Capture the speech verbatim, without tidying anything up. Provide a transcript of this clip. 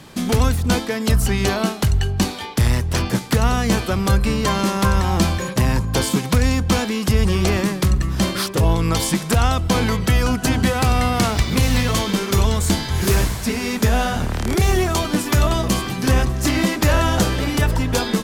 Любовь, наконец, и я. Это какая-то магия. Это судьбы провидение, что навсегда полюбил тебя. Миллионы роз для тебя, миллионы звезд для тебя.